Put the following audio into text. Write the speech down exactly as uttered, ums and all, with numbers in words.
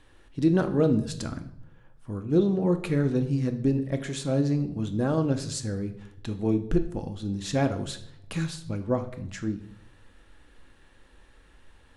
He did not run this time, for a little more care than he had been exercising was now necessary to avoid pitfalls in the shadows cast by rock and tree.